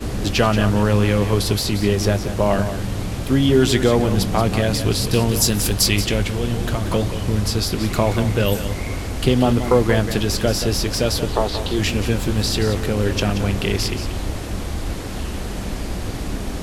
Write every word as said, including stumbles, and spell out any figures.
This is John Amarillo, host of C B A's At the Bar. Three years ago, when this podcast was still in its infancy, Judge William Kunkel, who insisted we call him Bill, came on the program to discuss his successful prosecution of infamous serial killer John Wayne Gacy.